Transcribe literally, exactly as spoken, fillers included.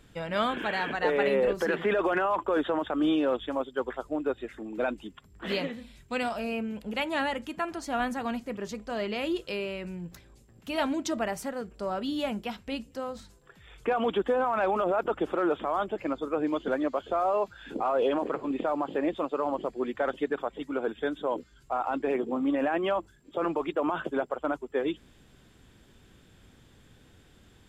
¿no? Para, para, para eh, introducir. Pero sí lo conozco y somos amigos, y hemos hecho cosas juntos y es un gran tipo. Bien. Bueno, eh, Graña, a ver, ¿qué tanto se avanza con este proyecto de ley? Eh, ¿Queda mucho para hacer todavía? ¿En qué aspectos? Queda mucho. Ustedes daban algunos datos que fueron los avances que nosotros dimos el año pasado. Ah, hemos profundizado más en eso. Nosotros vamos a publicar siete fascículos del censo ah, antes de que culmine el año. Son un poquito más de las personas que ustedes dicen.